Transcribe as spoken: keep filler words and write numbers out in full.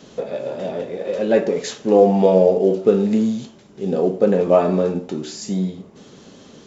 uh, I, I like to explore more openly in the open environment to see